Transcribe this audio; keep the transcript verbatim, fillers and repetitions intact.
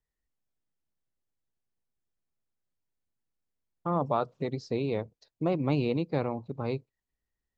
हाँ बात तेरी सही है। मैं मैं ये नहीं कह रहा हूँ कि भाई